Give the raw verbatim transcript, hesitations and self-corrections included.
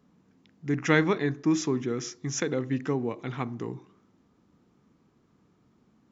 the driver and two soldiers inside the vehicle were unharmed though